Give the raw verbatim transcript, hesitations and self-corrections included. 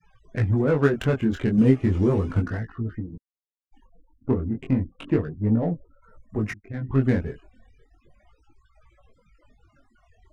and whoever it touches can make his will and contract for the fee. Well, you can't kill it, you know, but you can prevent it.